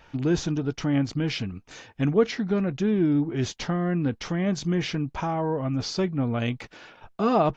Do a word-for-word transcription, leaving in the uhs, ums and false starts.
listen to the transmission. And what you're going to do is turn the transmission power on the signal link up